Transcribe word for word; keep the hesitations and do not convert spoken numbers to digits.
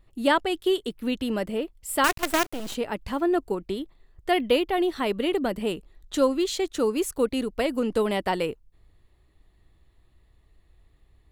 यापैकी इक्विटीमध्ये साठ हजार तीनशे अठ्ठावन्न कोटी तर डेट आणि हायब्रीडमध्ये चोवीसशे चोवीस कोटी रुपये गुंतवण्यात आले.